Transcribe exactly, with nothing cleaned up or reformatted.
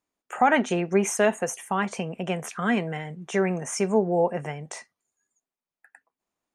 Prodigy resurfaced fighting against Iron Man during the Civil War event.